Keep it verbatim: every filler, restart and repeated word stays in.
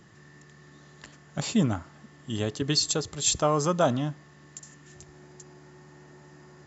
афина я тебе сейчас прочитала задание